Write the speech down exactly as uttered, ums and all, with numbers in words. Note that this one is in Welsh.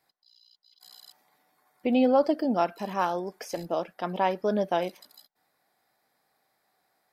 Bu'n aelod o Gyngor Parhaol Lucsemburg am rai blynyddoedd.